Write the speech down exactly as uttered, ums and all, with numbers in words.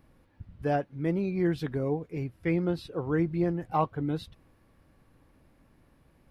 that many years ago a famous Arabian alchemist